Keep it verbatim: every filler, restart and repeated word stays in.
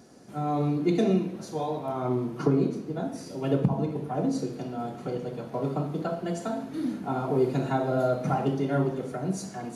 Um, you can as well um, create events, whether public or private, so you can uh, create like a public meetup next time, uh, or you can have a private dinner with your friends and